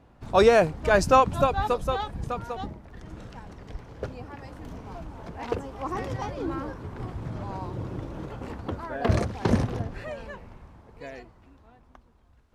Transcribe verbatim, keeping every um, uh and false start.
Oh yeah, guys, stop, stop, stop, stop, stop, stop. 你还没去吗？我还没赶你吗？哦。二楼。